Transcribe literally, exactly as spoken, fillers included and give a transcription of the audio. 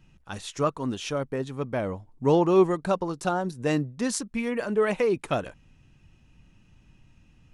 I struck on the sharp edge of a barrel, rolled over a couple of times, then disappeared under a hay cutter.